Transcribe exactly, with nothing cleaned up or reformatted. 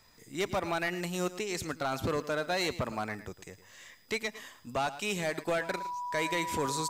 ये परमानेंट नहीं होती, इसमें ट्रांसफर होता रहता है, ये परमानेंट होती है, ठीक है। बाकी हेडक्वार्टर कई कई फोर्सेस